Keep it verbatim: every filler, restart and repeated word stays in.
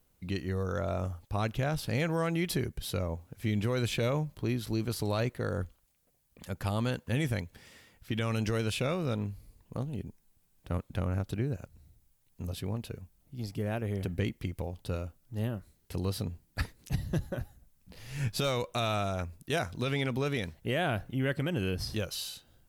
get your uh, podcasts, and we're on YouTube. So if you enjoy the show, please leave us a like or a comment, anything. If you don't enjoy the show, then, well, you don't don't have to do that unless you want to. You can just get out of here. To bait people to yeah to listen. So, uh, yeah, Living in Oblivion. Yeah, you recommended this. Yes.